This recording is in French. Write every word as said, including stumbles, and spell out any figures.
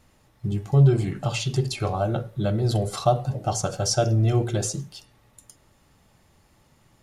Du point de vue architectural, la maison frappe par sa façade néoclassique.